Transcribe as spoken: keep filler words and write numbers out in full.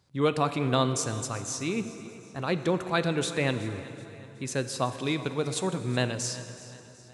You are talking nonsense, I see, and I don't quite understand you, he said softly, but with a sort of menace.